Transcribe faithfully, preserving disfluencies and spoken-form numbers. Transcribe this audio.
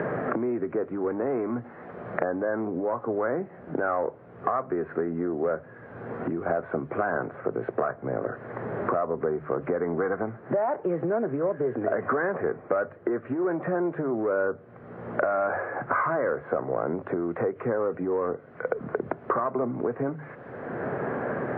me to get you a name and then walk away? Now, obviously, you, uh, you have some plans for this blackmailer. Probably for getting rid of him? That is none of your business. Uh, granted, but if you intend to uh, uh, hire someone to take care of your uh, problem with him,